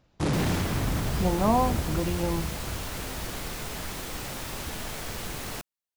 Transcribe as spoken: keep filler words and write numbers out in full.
кино гримм.